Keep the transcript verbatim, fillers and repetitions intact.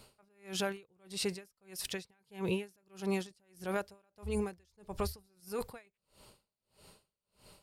jeżeli urodzi się dziecko, jest wcześniakiem i jest zagrożenie życia i zdrowia, to ratownik medyczny po prostu w zwykłej